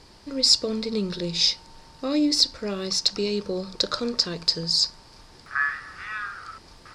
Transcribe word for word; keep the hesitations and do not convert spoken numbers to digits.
Respond in English. Are you surprised to be able to contact us?